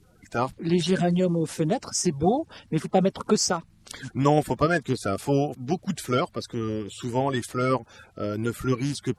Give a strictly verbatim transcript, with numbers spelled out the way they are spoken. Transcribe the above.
Victor ? Les géraniums aux fenêtres, c'est beau, mais il ne faut pas mettre que ça. Non, faut pas mettre que ça. Faut beaucoup de fleurs parce que souvent les fleurs euh, ne fleurissent que